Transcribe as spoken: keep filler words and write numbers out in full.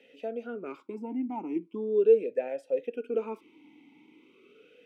کمی هم وقت بذاریم برای دوره درس‌هایی که تو طول هفته